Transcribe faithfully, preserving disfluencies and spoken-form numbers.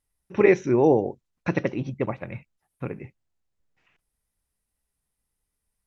プレスをカチャカチャいじってましたね。それで。